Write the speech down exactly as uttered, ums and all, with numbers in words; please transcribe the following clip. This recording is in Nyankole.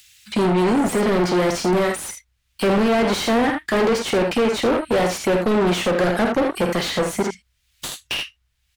ibiri z'erangi ya kinyaatsi emwe yagishara kandi ekicweka ekyo yakiteeka omu maisho ga apple etashazire.